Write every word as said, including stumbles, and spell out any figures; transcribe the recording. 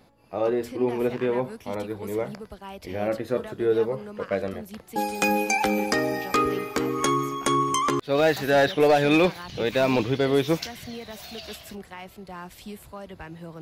আৰু আজি school mobile ছুটি হ'ব কাৰণ আজি শনিবাৰ এঘাৰ ত্ৰিছত ছুটি হৈ যাব তো পাই যাম So guys, ich bin স্কুলৰ পৰা আহিলো তো এতিয়া মধুই পাই গৈছো